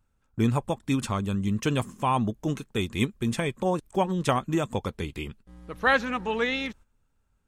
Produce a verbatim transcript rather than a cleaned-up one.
聯合國調查人員進入化武攻擊地點，並且係多轟炸呢一個嘅地點。